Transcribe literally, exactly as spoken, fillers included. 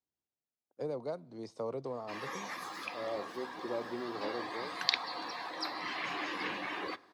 إيه ده بجد بيستوردوا من عندكم؟ آه، شُفت بقى الدنيا صغيرة إزاي؟